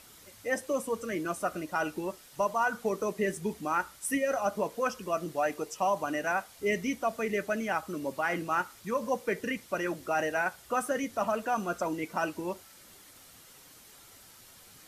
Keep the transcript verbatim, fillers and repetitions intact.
यस्तो सोच्नै नसक्ने खालको बबाल फोटो फेसबुकमा शेयर अथवा पोस्ट गर्नुभएको छ भनेर यदि तपाईले पनि आफ्नो मोबाइलमा यो गोप्य ट्रिक प्रयोग गरेर कसरी तहल्का मचाउने खालको